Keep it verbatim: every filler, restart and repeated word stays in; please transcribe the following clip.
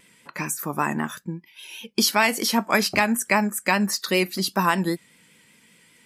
Podcast vor Weihnachten. Ich weiß, ich habe euch ganz, ganz, ganz sträflich behandelt.